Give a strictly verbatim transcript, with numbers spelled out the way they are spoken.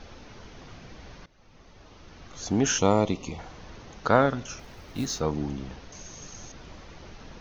Смешарики, Карыч и Совунья.